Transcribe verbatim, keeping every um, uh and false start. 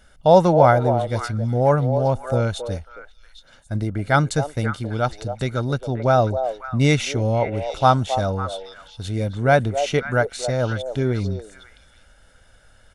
All the while he was getting more and more thirsty, and he began to think he would have to dig a little well near shore with clamshells, as he had read of shipwrecked sailors doing.